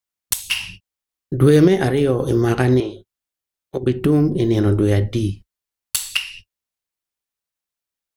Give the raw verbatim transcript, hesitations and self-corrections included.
Dwe me aryo I mwaka ni obitum I nino dwe adi.